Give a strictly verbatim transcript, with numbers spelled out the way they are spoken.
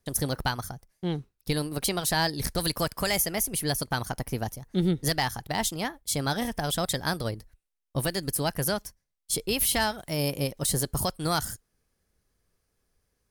שהם צריכים רק פעם אחת. כאילו, מבקשים הרשאה לכתוב ולקרוא את כל ה-אס אם אסים בשביל לעשות פעם אחת אקטיבציה. זה בעיה אחת. בעיה שנייה, שמערכת ההרשאות של אנדרואיד עובדת בצורה כזאת, שאי אפשר, או שזה פחות נוח